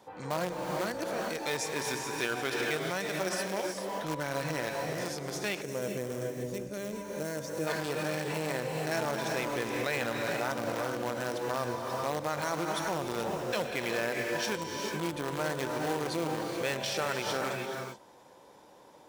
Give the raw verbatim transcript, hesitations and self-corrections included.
Mind, mind if I, is, is this the therapist again? Mind if I smoke? Go right ahead. This is a mistake in my opinion. You think so? That's definitely a bad hand. That all just ain't been playing them. But I don't know, everyone has problems. It's all about how we respond to them. Don't give me that. I shouldn't need to remind you that the war is over. Men shot each other.